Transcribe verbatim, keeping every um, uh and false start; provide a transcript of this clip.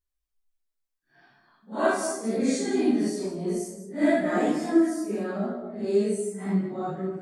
What's additionally interesting is the right hemisphere plays an important